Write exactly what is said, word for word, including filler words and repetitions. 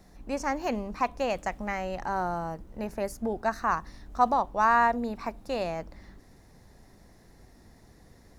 ดิฉันเห็นแพ็กเกจจากในเอ่อใน Facebook อะค่ะเขาบอกว่ามีแพ็กเกจ